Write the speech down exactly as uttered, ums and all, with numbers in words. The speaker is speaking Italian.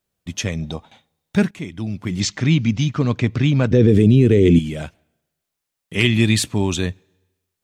dicendo: «Perché dunque gli scribi dicono che prima deve venire Elia?» Egli rispose: